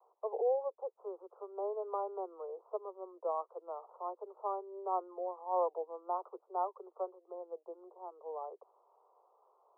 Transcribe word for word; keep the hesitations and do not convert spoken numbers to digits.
Of all the pictures which remain in my memory, some of them dark enough, I can find none more horrible than that which now confronted me in the dim candlelight.